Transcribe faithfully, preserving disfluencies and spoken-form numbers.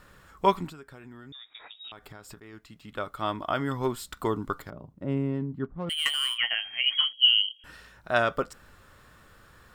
Welcome to the Cutting Room podcast of A O T G dot com. I'm your host, Gordon Burkell, and you're probably... Uh, but